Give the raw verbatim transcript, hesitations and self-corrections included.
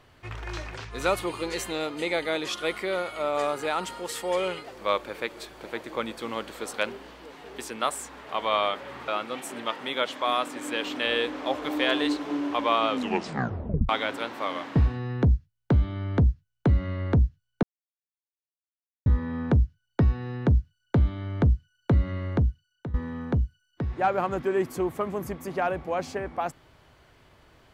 Der Salzburgring ist eine mega geile Strecke, äh, sehr anspruchsvoll. War perfekt, perfekte Kondition heute fürs Rennen. Bisschen nass, aber äh, ansonsten die macht mega Spaß, sie ist sehr schnell, auch gefährlich, aber sowas als Rennfahrer. Ja, wir haben natürlich zu fünfundsiebzig Jahre Porsche passt